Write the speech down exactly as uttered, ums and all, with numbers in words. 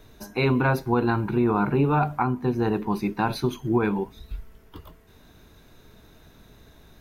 Las hembras vuelan río arriba antes de depositar sus huevos.